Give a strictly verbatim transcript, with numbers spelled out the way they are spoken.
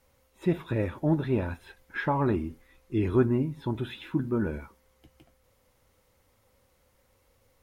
Ses frères Andreas, Charley et René sont aussi footballeurs.